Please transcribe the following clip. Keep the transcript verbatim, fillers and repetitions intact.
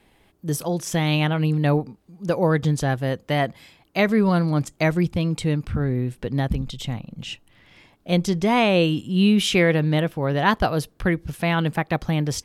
this old saying, I don't even know the origins of it, that everyone wants everything to improve, but nothing to change. And today you shared a metaphor that I thought was pretty profound. In fact, I plan to